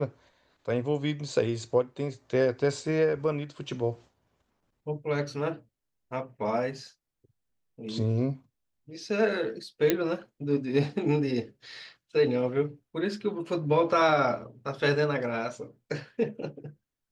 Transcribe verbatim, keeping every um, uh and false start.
tá envolvido nisso aí. Isso pode ter, ter- até ser banido do futebol. Complexo, né? Rapaz. E Sim. isso é espelho, né? Do, de, de- sei não, viu? Por isso que o futebol tá, tá perdendo a graça.